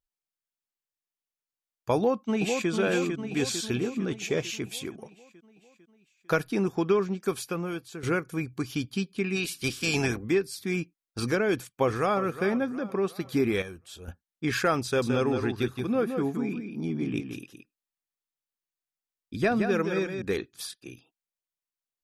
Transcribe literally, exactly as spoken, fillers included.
Полотна исчезают бесследно чаще всего. Картины художников становятся жертвой похитителей, стихийных бедствий, сгорают в пожарах, а иногда просто теряются, и шансы обнаружить их вновь, увы, невелики. Ян Вермеер Дельфский.